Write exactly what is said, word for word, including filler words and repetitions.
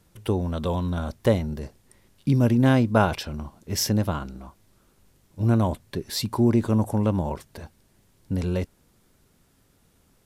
Una donna attende, i marinai baciano e se ne vanno. Una notte si coricano con la morte nel letto